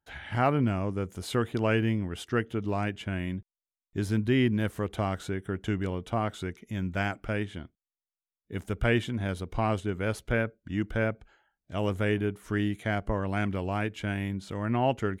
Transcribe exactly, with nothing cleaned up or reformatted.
how to know that the circulating restricted light chain is indeed nephrotoxic or tubulotoxic in that patient. If the patient has a positive S P E P, U P E P, elevated free kappa or lambda light chains, or an altered